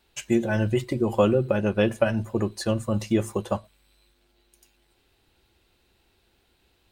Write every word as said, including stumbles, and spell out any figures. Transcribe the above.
spielt eine wichtige Rolle bei der weltweiten Produktion von Tierfutter.